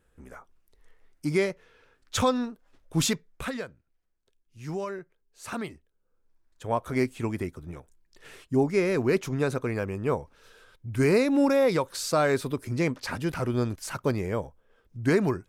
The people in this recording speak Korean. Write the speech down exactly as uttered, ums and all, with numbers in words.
입니다. 이게 천구십팔 년 유월 삼일 정확하게 기록이 돼 있거든요. 이게 왜 중요한 사건이냐면요, 뇌물의 역사에서도 굉장히 자주 다루는 사건이에요. 뇌물,